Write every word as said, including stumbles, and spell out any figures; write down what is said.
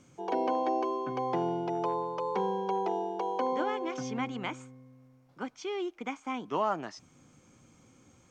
ドアが閉まります。ご注意ください。ドアがし